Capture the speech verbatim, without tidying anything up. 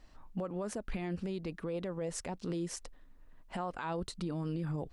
What was apparently the greater risk at least held out the only hope.